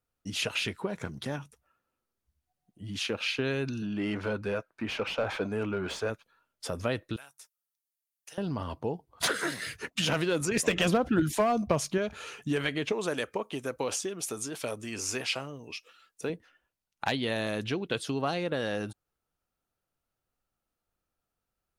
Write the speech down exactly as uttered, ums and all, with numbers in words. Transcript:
il cherchait quoi comme carte? Il cherchait les vedettes, puis il cherchait à finir le set. Ça devait être plate. Tellement pas. Puis j'ai envie de dire, c'était quasiment plus le fun parce qu'il y avait quelque chose à l'époque qui était possible, c'est-à-dire faire des échanges. Tu sais, hey, euh, Joe, t'as-tu ouvert euh,